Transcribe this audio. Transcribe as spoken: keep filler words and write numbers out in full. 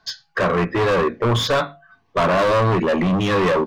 carretera de Poza, parada de la línea de